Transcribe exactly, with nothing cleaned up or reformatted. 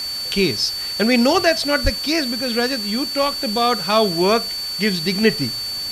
case. And we know that's not the case because, Rajat, you talked about how work gives dignity.